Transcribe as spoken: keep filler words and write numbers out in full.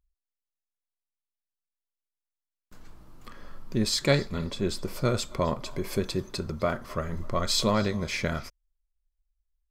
The escapement is the first part to be fitted to the back frame by sliding the shaft